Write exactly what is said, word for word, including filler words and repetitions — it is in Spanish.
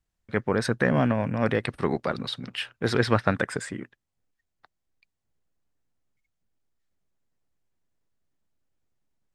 Que por ese tema no, no habría que preocuparnos mucho. Eso es bastante accesible.